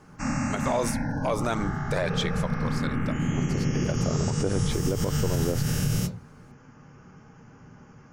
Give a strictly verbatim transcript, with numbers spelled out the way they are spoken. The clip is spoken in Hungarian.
Mert az, az nem tehetségfaktor szerintem. Hát az egyáltalán a tehetség lepattanozás.